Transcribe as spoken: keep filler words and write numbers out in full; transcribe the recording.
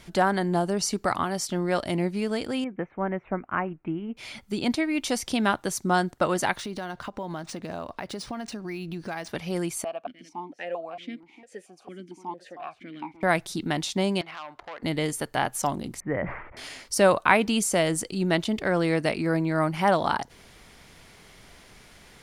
done another super honest and real interview lately. This one is from I D. The interview just came out this month, but was actually done a couple of months ago. I just wanted to read you guys what Haley said about the song Idol Worship. This is one of the songs from After Laughter I keep mentioning and how important it is that that song exists. So I D says, you mentioned earlier that you're in your own head a lot.